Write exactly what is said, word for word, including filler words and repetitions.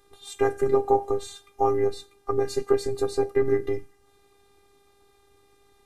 Staphylococcus aureus, a basic trace in susceptibility.